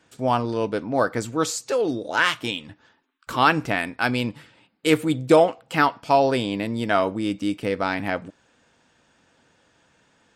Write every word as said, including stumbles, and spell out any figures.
want a little bit more, because we're still lacking content. I mean, if we don't count Pauline, and, you know, we at D K Vine have